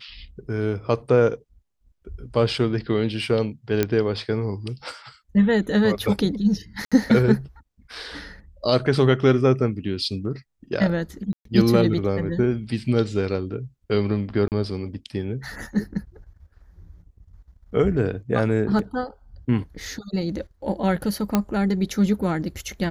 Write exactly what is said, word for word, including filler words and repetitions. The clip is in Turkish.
Ee, hatta başroldeki oyuncu şu an belediye başkanı oldu. Evet, evet Orada. çok ilginç. Evet. Arka sokakları zaten biliyorsundur. Ya Evet, bir türlü yıllardır devam bitmedi. ediyor. Bitmez de herhalde. Ömrüm görmez onun bittiğini. Öyle yani. Hatta Hı, şöyleydi. O arka sokaklarda bir çocuk vardı küçükken